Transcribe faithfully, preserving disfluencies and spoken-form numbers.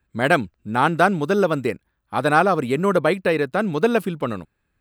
Madam, நான் தான் முதல்ல வந்தேன், அதனால அவர் என்னோட பைக் டயரைத்தான் முதல்ல ஃபில் பண்ணனும்.